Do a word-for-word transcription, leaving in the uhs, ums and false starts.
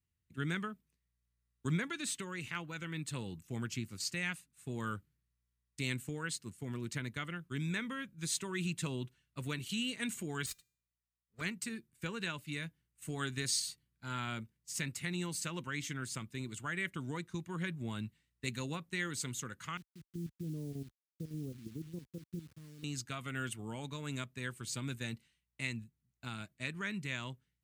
Remember? Remember the story Hal Weatherman told, former chief of staff for Dan Forest, the former lieutenant governor? Remember the story he told of when he and Forest went to Philadelphia for this uh, centennial celebration or something. It was right after Roy Cooper had won. They go up there with some sort of constitutional thing where the original thirteen colonies governors were all going up there for some event. And uh, Ed Rendell